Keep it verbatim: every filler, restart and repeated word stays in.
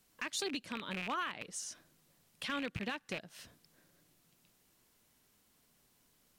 actually become unwise, counterproductive.